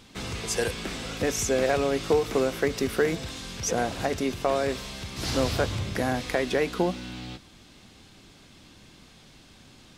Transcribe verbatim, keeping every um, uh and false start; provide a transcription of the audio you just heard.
Let's hit it. It's the alloy core for the three two three. It's a eighty-five millimeter thick uh, K J core.